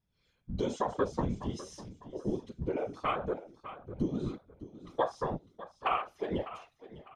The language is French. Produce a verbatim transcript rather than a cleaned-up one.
deux cent soixante-dix route de la Trade, douze, trois cents à Flegnac.